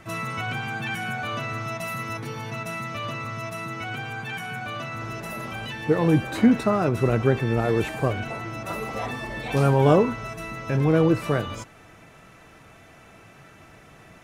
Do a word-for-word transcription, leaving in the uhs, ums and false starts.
There are only two times when I drink in an Irish pub. When I'm alone and when I'm with friends.